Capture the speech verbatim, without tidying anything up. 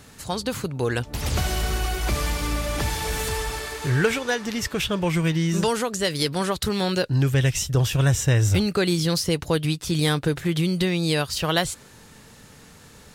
France deux Football. Le journal d'Élise Cochin. Bonjour Élise. Bonjour Xavier, bonjour tout le monde. Nouvel accident sur l'A seize. Une collision s'est produite il y a un peu plus d'une demi-heure sur l'A